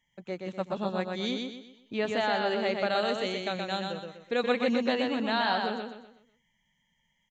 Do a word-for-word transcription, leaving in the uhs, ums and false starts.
¿Qué, qué está pasando aquí? Y o sea, lo dejé ahí parado y seguí caminando. Pero porque nunca dijo nada.